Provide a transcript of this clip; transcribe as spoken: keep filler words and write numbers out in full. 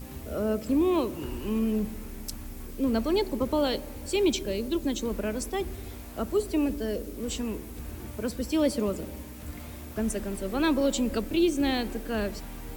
К нему, ну, на планетку попала семечко и вдруг начало прорастать. Опустим это, в общем, распустилась роза, в конце концов. Она была очень капризная, такая...